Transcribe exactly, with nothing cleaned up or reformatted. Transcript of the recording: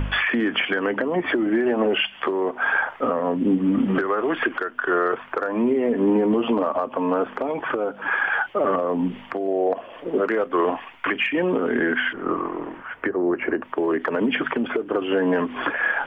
Все члены комиссии уверены, что э, Беларуси как э, стране не нужна атомная станция э, по ряду причин, и, в первую очередь по экономическим соображениям.